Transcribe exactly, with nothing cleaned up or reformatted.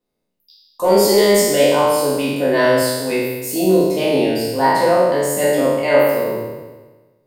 Consonants may also be pronounced with simultaneous lateral and central airflow.